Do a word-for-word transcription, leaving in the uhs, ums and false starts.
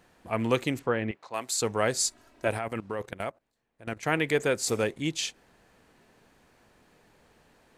I'm looking for any clumps of rice that haven't broken up. And I'm trying to get that so that each